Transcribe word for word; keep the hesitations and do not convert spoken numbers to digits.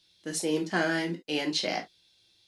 the same time and chat.